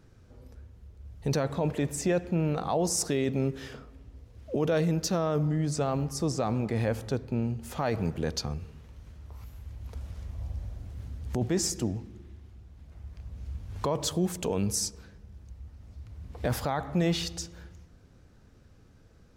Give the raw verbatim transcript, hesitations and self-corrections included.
Hinter komplizierten Ausreden oder hinter mühsam zusammengehefteten Feigenblättern. Wo bist du? Gott ruft uns. Er fragt nicht,